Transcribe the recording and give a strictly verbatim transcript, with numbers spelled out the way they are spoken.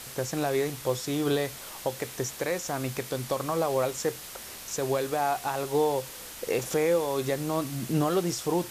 te hacen la vida imposible o que te estresan y que tu entorno laboral se, se vuelve a algo eh, feo, ya no, no lo disfrutas.